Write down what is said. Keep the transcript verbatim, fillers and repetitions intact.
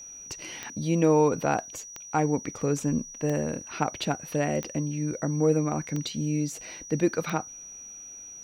You know that I won't be closing the HapChat thread, and you are more than welcome to use the Book of Hap